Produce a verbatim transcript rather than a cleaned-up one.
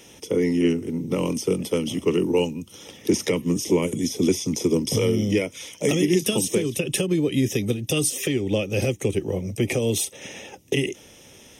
telling you in no uncertain terms you've got it wrong, this government's likely to listen to them. So, mm. yeah. I mean, it, it does complex. feel, t- tell me what you think, but it does feel like they have got it wrong, because it,